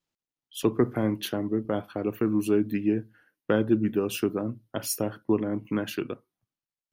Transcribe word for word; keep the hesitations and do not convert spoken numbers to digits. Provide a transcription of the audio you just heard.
صبح پنج شنبه برخلاف روزهای دیگه بعد بیدار شدن از تخت بلند نشدم.